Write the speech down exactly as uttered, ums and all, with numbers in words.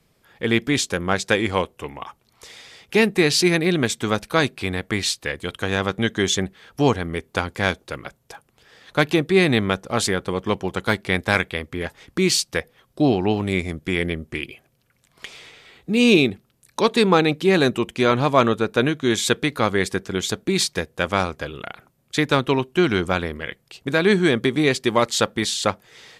eli pistemäistä ihottumaa. Kenties siihen ilmestyvät kaikki ne pisteet, jotka jäävät nykyisin vuoden mittaan käyttämättä. Kaikkein pienimmät asiat ovat lopulta kaikkein tärkeimpiä. Piste kuuluu niihin pienimpiin. Niin, kotimainen kielentutkija on havainnut, että nykyisessä pikaviestittelyssä pistettä vältellään. Siitä on tullut tyly välimerkki. Mitä lyhyempi viesti WhatsAppissa,